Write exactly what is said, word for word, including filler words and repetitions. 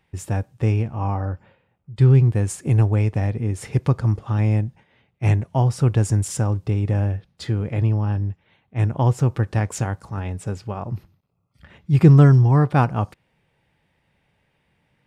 is that they are doing this in a way that is HIPAA compliant and also doesn't sell data to anyone and also protects our clients as well. You can learn more about Up